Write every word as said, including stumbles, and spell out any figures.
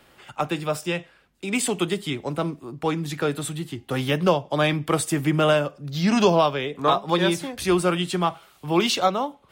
A teď vlastně, i když jsou to děti, on tam po jim říkal, že to jsou děti, to je jedno, ona jim prostě vymele díru do hlavy no, a oni jasně. přijdou za rodičema, volíš ano?